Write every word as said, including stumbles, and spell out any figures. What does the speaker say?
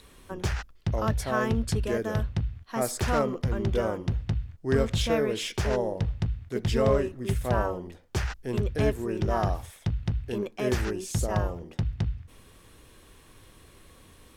Our time together has come undone. We'll cherish all the joy we found in every laugh, in every sound.